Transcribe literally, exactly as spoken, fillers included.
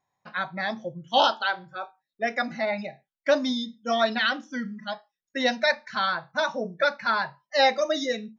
อาบน้ำผมท่อตันครับและกำแพงเนี่ยก็มีรอยน้ำซึมครับเตียงก็ขาดผ้าห่มก็ขาดแอร์ก็ไม่เย็น